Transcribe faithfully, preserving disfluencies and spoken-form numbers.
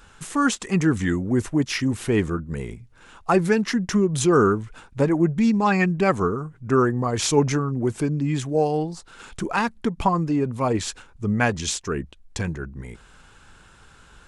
First interview with which you favored me, I ventured to observe that it would be my endeavor, during my sojourn within these walls, to act upon the advice the magistrate tendered me.